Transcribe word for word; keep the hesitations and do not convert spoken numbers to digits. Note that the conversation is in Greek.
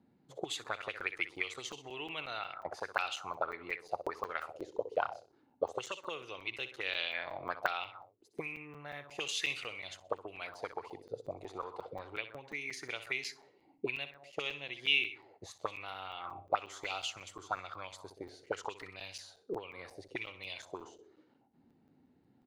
άκουσε κάποια κριτική, ωστόσο μπορούμε να εξετάσουμε τα βιβλία της από ηθογραφική σκοπιάς. Ωστόσο από το εβδομήντα και μετά, στην πιο σύγχρονη, ας το πούμε έτσι, εποχή της αστυνομικής λογοτεχνίας, βλέπουμε ότι οι συγγραφείς είναι πιο ενεργοί στο να παρουσιάσουν στους αναγνώστες τις πιο σκοτεινές γωνίες της κοινωνίας τους.